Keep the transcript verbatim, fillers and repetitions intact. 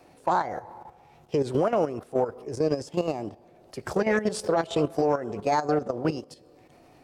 fire. His winnowing fork is in his hand to clear his threshing floor and to gather the wheat.